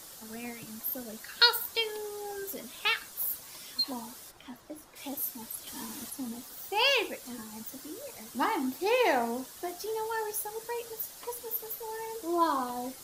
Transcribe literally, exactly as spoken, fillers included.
wearing silly costumes and hats. Well, because it's Christmas time. It's one of my favorite times of the year. Mine too. But do you know why we celebrate this Christmas, Miss Lauren? Why?